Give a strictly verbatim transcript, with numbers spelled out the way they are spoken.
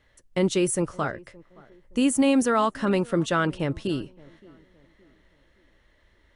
and Jason Clarke. These names are all coming from John Campea.